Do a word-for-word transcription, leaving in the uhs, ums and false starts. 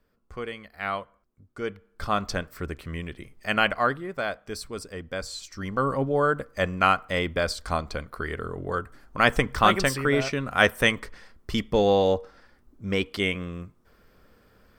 putting out good content for the community. And I'd argue that this was a best streamer award and not a best content creator award. When I think content I creation, that. I think people making